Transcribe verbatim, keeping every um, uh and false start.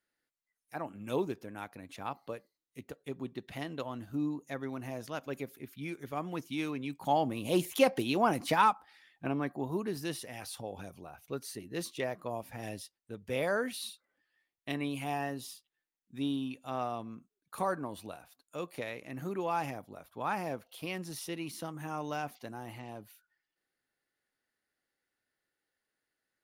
I don't know that they're not going to chop, but it it would depend on who everyone has left. Like if if you if I'm with you and you call me, hey Skippy, you want to chop? And I'm like, well, who does this asshole have left? Let's see. This jackoff has the Bears, and he has the um, Cardinals left. Okay, and who do I have left? Well, I have Kansas City somehow left, and I have